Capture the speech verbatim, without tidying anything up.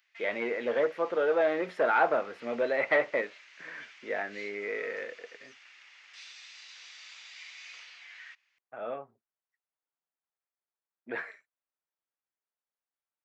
يعني لغاية فترة قريبة أنا نفسي ألعبها بس ما بالاقيهاش يعني آه.